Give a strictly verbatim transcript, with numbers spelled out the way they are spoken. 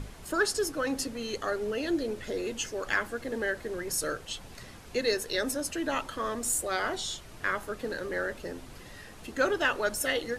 First is going to be our landing page for African American research. It is ancestry dot com slash African American. If you go to that website, you're